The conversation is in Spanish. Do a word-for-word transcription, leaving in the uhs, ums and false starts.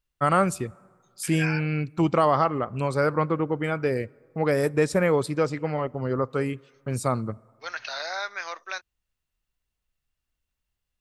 ganancia Claro. sin tú trabajarla. No sé de pronto tú qué opinas de, como que de, de ese negocito así como, como yo lo estoy pensando. Bueno, está mejor planteado.